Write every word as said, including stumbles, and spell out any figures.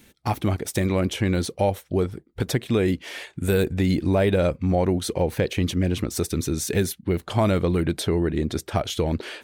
aftermarket standalone tuners off with particularly the the later models of factory engine management systems, as, as we've kind of alluded to already and just touched on.